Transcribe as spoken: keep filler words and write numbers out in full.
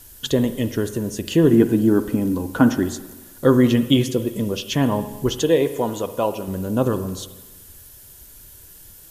standing interest in the security of the European Low Countries, a region east of the English Channel, which today forms up Belgium and the Netherlands.